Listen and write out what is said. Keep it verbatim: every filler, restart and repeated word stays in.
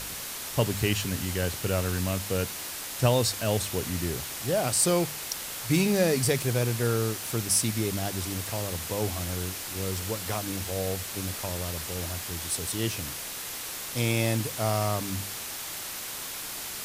publication that you guys put out every month, but tell us else what you do. Yeah, so being the executive editor for the C B A magazine, the Colorado Bowhunter, was what got me involved in the Colorado Bowhunters Association. And um,